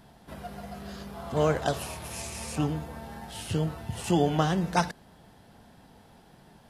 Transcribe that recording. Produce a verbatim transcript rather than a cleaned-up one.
For a sum, sum, suman ka